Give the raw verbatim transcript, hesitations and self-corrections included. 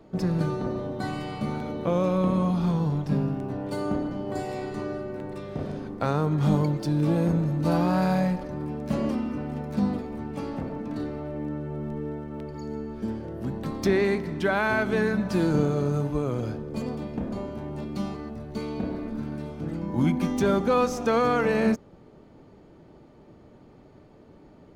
Oh, holding, I'm holding in the night. We could take a drive into the woods. We could tell ghost stories.